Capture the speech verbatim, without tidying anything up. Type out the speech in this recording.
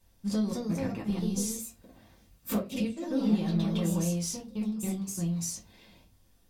the Lord of peace, for you truly on your ways, your wings,